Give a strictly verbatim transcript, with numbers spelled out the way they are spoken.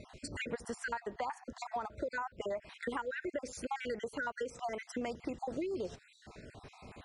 newspapers decide that that's what they want to put out there, and however they slant it is how they slant it to make people read it.